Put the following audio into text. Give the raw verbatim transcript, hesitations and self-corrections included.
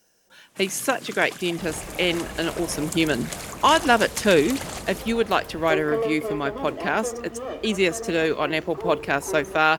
He's such a great dentist and an awesome human. I'd love it too if you would like to write a review for my podcast. It's easiest to do on Apple Podcasts so far.